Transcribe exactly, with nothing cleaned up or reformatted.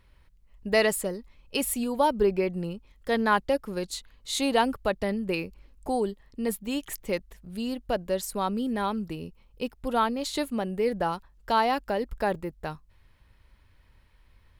ਦਰਅਸਲ, ਇਸ ਯੁਵਾ ਬ੍ਰਿਗੇਡ ਨੇ ਕਰਨਾਟਕ ਵਿੱਚ ਸ਼੍ਰੀਰੰਗਪਟਨ ਦੇ ਕੋਲ ਨਜ਼ਦੀਕ ਸਥਿਤ ਵੀਰਭੱਦਰ ਸਵਾਮੀ ਨਾਮ ਦੇ ਇੱਕ ਪੁਰਾਣੇ ਸ਼ਿਵ ਮੰਦਿਰ ਦਾ ਕਾਇਆ ਕਲਪ ਕਰ ਦਿੱਤਾ।